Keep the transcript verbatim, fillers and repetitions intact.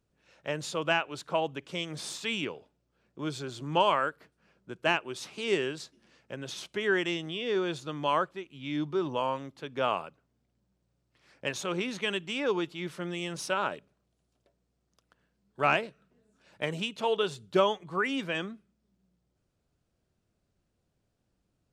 And so that was called the king's seal. It was his mark that that was his, and the Spirit in you is the mark that you belong to God. And so he's going to deal with you from the inside. Right? And he told us don't grieve him.